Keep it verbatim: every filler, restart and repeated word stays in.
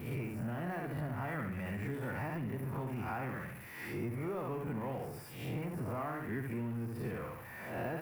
nine out of ten hiring managers are having difficulty hiring. If you have open roles, chances are you're feeling this too. That's